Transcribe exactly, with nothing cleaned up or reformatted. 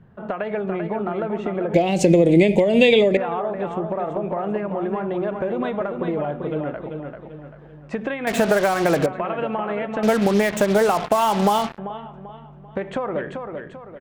தடைகள் நீங்கும், நல்ல விஷயங்களுக்காக சென்று வருவீங்க. குழந்தைகளுடைய ஆரோக்கியம் சூப்பராக இருக்கும். குழந்தைங்க மூலியமா நீங்க பெருமைப்படக்கூடிய வாய்ப்புகள் நடக்கும். சித்திரை நட்சத்திரக்காரங்களுக்கு பலவிதமான ஏற்றங்கள், முன்னேற்றங்கள், அப்பா அம்மா பெற்றோர்கள்